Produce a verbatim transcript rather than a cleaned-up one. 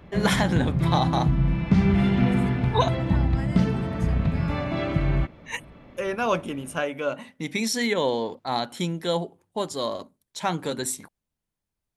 烂了吧？哎、欸，那我给你猜一个，你平时有啊、呃听歌或者唱歌的习惯？